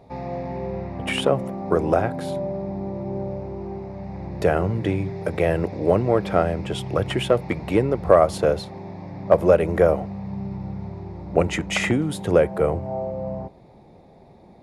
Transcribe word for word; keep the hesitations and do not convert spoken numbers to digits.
Let yourself relax. Down deep. Again, one more time. Just let yourself begin the process of letting go. Once you choose to let go,